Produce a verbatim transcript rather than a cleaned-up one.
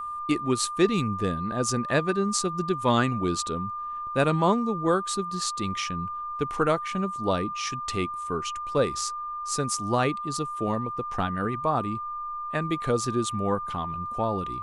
It was fitting, then, as an evidence of the divine wisdom, that among the works of distinction the production of light should take first place, since light is a form of the primary body, and because it is more common quality.